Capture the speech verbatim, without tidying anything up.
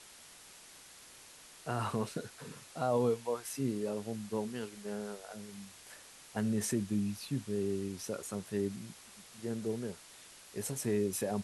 Ah, ah ouais, moi aussi, avant de dormir, je mets un, un, un essai de YouTube et ça, ça me fait bien dormir. Et ça, c'est, c'est un